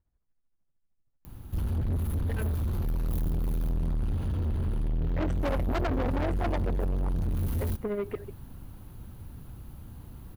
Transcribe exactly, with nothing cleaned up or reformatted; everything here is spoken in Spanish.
Este, bueno, mi hermana es la que te digo. Este, que